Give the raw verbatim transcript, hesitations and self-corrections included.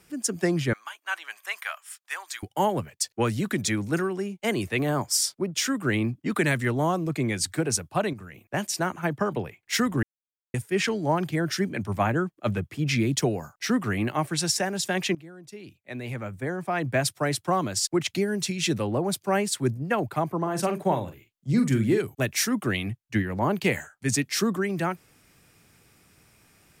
even some things you might not even think of. They'll do all of it, while you can do literally anything else. With TruGreen, you can have your lawn looking as good as a putting green. That's not hyperbole. TruGreen, the official lawn care treatment provider of the P G A Tour. TruGreen offers a satisfaction guarantee, and they have a verified best price promise, which guarantees you the lowest price with no compromise on quality. You do you. Let TruGreen do your lawn care. Visit TruGreen dot com.